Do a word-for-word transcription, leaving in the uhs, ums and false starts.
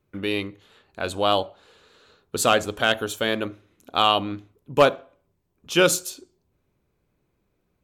being as well, besides the Packers fandom. Um, but just